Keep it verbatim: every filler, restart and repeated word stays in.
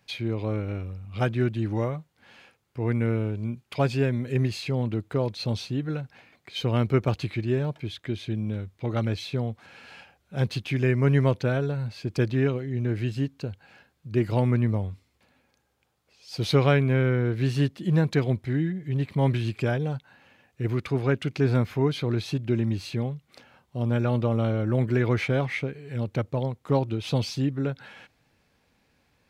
sur euh, Radio Divois pour une, une troisième émission de Cordes sensibles qui sera un peu particulière puisque c'est une programmation intitulée Monumentale, c'est-à-dire une visite des grands monuments. Ce sera une visite ininterrompue, uniquement musicale, et vous trouverez toutes les infos sur le site de l'émission en allant dans l'onglet Recherche et en tapant Cordes sensibles.